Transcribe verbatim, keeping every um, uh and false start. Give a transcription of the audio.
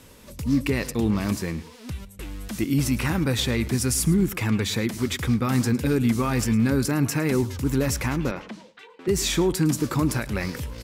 You get all mountain. The easy camber shape is a smooth camber shape which combines an early rise in nose and tail with less camber. This shortens the contact length